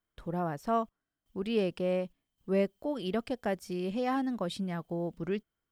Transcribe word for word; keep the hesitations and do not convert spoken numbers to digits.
돌아와서 우리에게 왜 꼭 이렇게까지 해야 하는 것이냐고 물을